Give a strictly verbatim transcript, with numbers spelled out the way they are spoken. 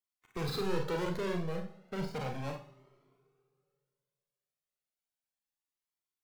Eso de todo el que vende es realidad.